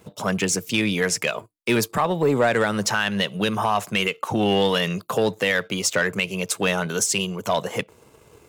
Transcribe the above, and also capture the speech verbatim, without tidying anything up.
plunges a few years ago. It was probably right around the time that Wim Hof made it cool and cold therapy started making its way onto the scene with all the hip